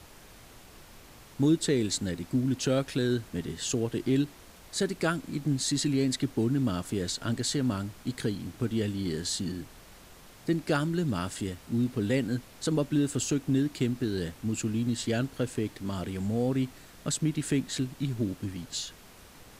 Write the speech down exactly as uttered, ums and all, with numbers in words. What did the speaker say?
Modtagelsen af det gule tørklæde med det sorte el satte gang i den sicilianske bondemafias engagement i krigen på de allieredes side. Den gamle mafia ude på landet, som var blevet forsøgt nedkæmpet af Mussolinis jernpræfekt Mario Mori og smidt i fængsel i hobevis.